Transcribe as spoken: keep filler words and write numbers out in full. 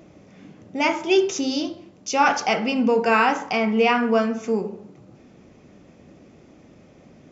Leslie Kee George Edwin Bogaars and Liang Wenfu